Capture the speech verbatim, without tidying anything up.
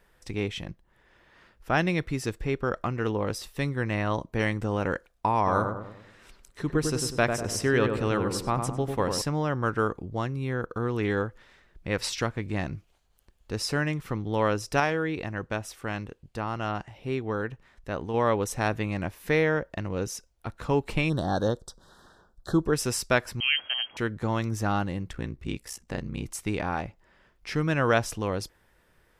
Investigation. Finding a piece of paper under Laura's fingernail bearing the letter R, Cooper, Cooper suspects, suspects a serial killer, killer responsible for a similar murder one year earlier may have struck again. Discerning from Laura's diary and her best friend Donna Hayward that Laura was having an affair and was a cocaine addict, Cooper suspects more goings-on in Twin Peaks than meets the eye. Truman arrests Laura's